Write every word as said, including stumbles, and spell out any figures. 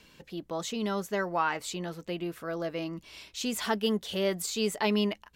people. She knows their wives. She knows what they do for a living. She's hugging kids. She's, I mean,